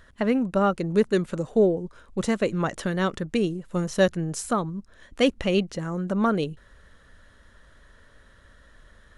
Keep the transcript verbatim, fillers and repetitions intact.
Having bargained with them for the haul, whatever it might turn out to be, for a certain sum, they paid down the money.